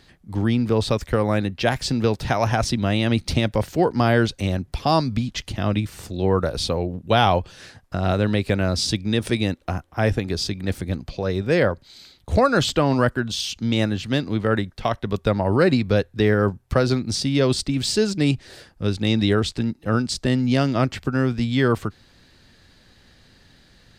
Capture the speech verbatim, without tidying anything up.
Greenville, South Carolina, Jacksonville, Tallahassee, Miami, Tampa, Fort Myers, and Palm Beach County, Florida. So, wow, uh, they're making a significant, uh, I think, a significant play there. Cornerstone Records Management, we've already talked about them already, but their president and C E O, Steve Sisney, was named the Ernst and, Ernst and Young Entrepreneur of the Year for